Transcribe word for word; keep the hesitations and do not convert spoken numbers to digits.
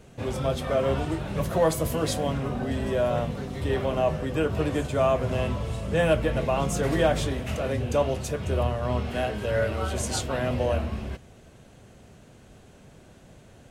It was much better. We, of course, the first one we uh, gave one up. We did a pretty good job, and then they ended up getting a bounce there. We actually, I think, double tipped it on our own net there, and it was just a scramble. And